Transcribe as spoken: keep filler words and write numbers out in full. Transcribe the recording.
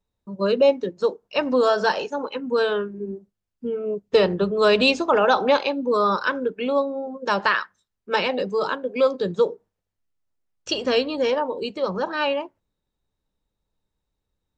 với bên tuyển dụng, em vừa dạy xong rồi em vừa ừm, tuyển được người đi xuất khẩu lao động nhá, em vừa ăn được lương đào tạo mà em lại vừa ăn được lương tuyển dụng. Chị thấy như thế là một ý tưởng rất hay đấy.